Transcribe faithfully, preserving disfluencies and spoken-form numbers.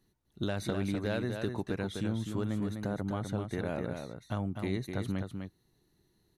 Las habilidades de cooperación suelen estar más alteradas, aunque estas me